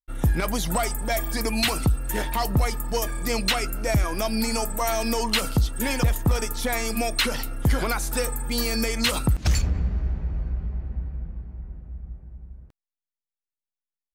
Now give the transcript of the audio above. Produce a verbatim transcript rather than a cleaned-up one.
Now it's right back to the money. I wipe up, then wipe down. I'm Nino Brown, no luggage. That flooded chain won't cut it. When I step in, they look.